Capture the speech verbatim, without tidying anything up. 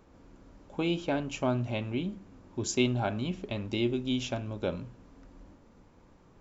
Kwek Hian Chuan Henry Hussein Haniff and Devagi Sanmugam